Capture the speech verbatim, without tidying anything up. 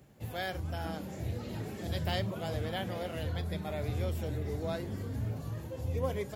Oferta. En esta época de verano es realmente maravilloso el Uruguay. Y bueno, y